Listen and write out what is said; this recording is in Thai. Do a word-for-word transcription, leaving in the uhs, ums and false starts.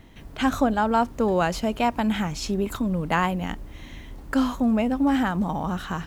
ถ้าคนรอบๆตัวช่วยแก้ปัญหาชีวิตของหนูได้เนี่ยก็คงไม่ต้องมาหาหมออะค่ะ